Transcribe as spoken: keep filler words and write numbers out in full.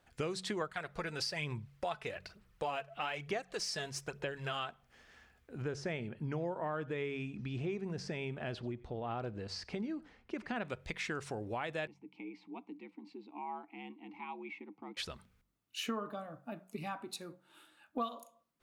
Those two are kind of put in the same bucket, but I get the sense that they're not the same, nor are they behaving the same as we pull out of this. Can you give kind of a picture for why that is the case, what the differences are, and, and how we should approach them? Sure, Gunnar. I'd be happy to. Well,